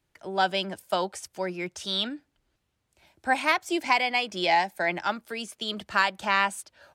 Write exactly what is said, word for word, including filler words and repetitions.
loving folks for your team. Perhaps you've had an idea for an Umphreys-themed podcast